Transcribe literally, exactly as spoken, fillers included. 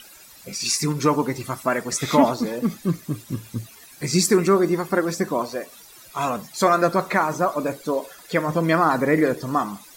esiste un gioco che ti fa fare queste cose? Esiste un gioco che ti fa fare queste cose? Allora, sono andato a casa, ho detto, ho chiamato mia madre e gli ho detto: mamma,